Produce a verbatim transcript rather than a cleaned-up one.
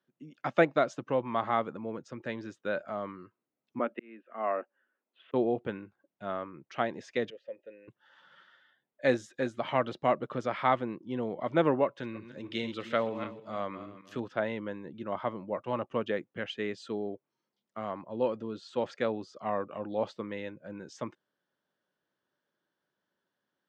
I think that's the problem I have at the moment sometimes is that um, my days are so open. Um, trying to schedule something is is the hardest part because I haven't, you know, I've never worked in, in games or film um, full time, and you know, I haven't worked on a project per se. So um, a lot of those soft skills are, are lost on me, and, and it's something